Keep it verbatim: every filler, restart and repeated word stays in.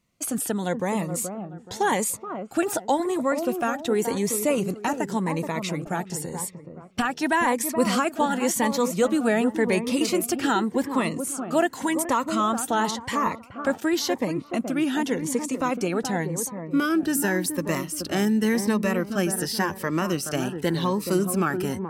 and similar brands. Plus, Quince only works with factories that use safe and ethical manufacturing practices. Pack your bags with high-quality essentials you'll be wearing for vacations to come with Quince. Go to quince.com slash pack for free shipping and three sixty-five day returns. Mom deserves the best, and there's no better place to shop for Mother's Day than Whole Foods Market.